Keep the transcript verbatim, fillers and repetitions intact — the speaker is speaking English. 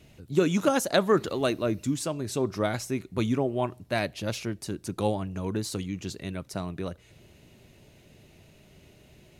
Yo, you guys ever like like do something so drastic, but you don't want that gesture to, to go unnoticed, so you just end up telling, be like,